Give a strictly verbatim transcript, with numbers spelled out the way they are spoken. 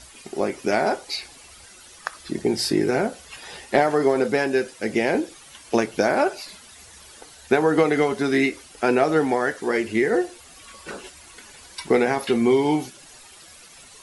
like that. You can see that. And we're going to bend it again, like that. Then we're going to go to the another mark right here. We're going to have to move